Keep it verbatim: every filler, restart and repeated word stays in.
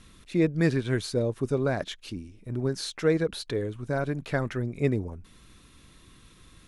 She admitted herself with a latch key and went straight upstairs without encountering anyone.